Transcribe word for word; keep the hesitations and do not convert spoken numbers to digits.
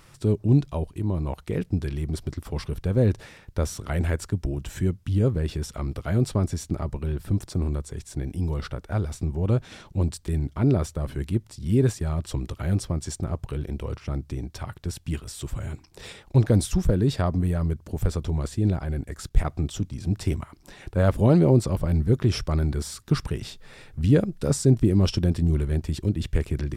und auch immer noch geltende Lebensmittelvorschrift der Welt, das Reinheitsgebot für Bier, welches am dreiundzwanzigsten April fünfzehnhundertsechzehn in Ingolstadt erlassen wurde und den Anlass dafür gibt, jedes Jahr zum dreiundzwanzigsten April in Deutschland den Tag des Bieres zu feiern. Und ganz zufällig haben wir ja mit Professor Thomas Jehnle einen Experten zu diesem Thema. Daher freuen wir uns auf ein wirklich spannendes Gespräch. Wir, das sind wie immer Studentin Jule Wentich und ich, Per Kittel.